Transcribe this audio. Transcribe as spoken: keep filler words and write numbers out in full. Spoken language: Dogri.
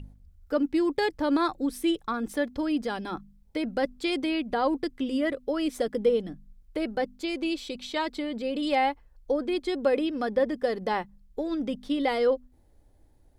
कंप्यूटर थमां उस्सी आन्सर थ्होई जाना ते बच्चे दे डाउट क्लियर होई सकदे न ते बच्चे दी शिक्षा च जेह्ड़ी ऐ ओह्दे च बड़ी मदद करदा ऐ हून दिक्खी लैओ